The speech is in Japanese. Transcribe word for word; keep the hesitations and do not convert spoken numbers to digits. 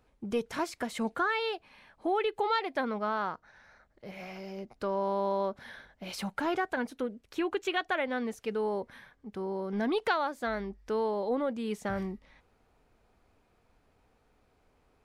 で確か初回放り込まれたのがえー、っと、えー、初回だったかな、ちょっと記憶違ったらなんですけど、と浪川さんとオノディさん